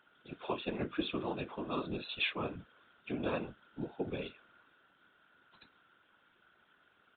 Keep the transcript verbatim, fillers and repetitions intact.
Ils proviennent le plus souvent des provinces de Sichuan, Yunnan ou Hubei.